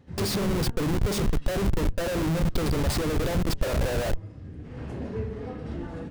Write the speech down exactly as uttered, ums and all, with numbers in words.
les permite soportar y importar alimentos demasiado grandes para tragar.